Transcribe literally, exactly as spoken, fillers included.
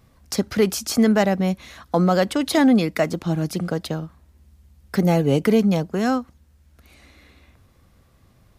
제풀에 지치는 바람에 엄마가 쫓아오는 일까지 벌어진 거죠. 그날 왜 그랬냐고요?